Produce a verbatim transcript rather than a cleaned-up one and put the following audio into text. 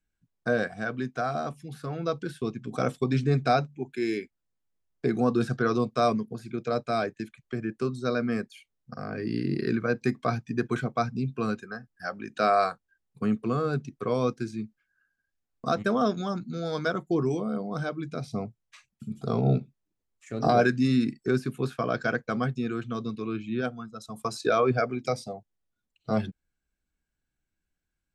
É, reabilitar a função da pessoa. Tipo, o cara ficou desdentado porque pegou uma doença periodontal, não conseguiu tratar e teve que perder todos os elementos. Aí ele vai ter que partir depois para a parte de implante, né? Reabilitar com implante, prótese. Até uma, uma, uma mera coroa é uma reabilitação. Então, Show de a bola. área de... Eu, se fosse falar, cara, que dá mais dinheiro hoje na odontologia, harmonização facial e reabilitação. As